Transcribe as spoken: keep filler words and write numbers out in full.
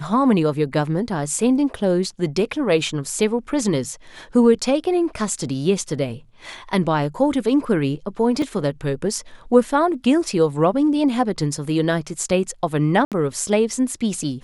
Harmony of your government are sending closed the declaration of several prisoners who were taken in custody yesterday, and by a court of inquiry appointed for that purpose, were found guilty of robbing the inhabitants of the United States of a number of slaves and specie.